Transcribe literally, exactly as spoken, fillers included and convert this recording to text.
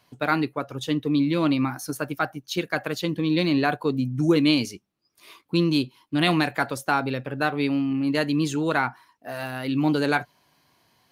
superando i quattrocento milioni, ma sono stati fatti circa trecento milioni nell'arco di due mesi. Quindi non è un mercato stabile. Per darvi un'idea di misura, eh, il mondo dell'arte